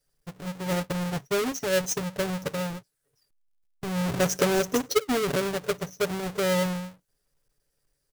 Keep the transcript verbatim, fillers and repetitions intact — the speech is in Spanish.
recomendaciones, a ver si encuentro las que me has dicho en la plataforma de,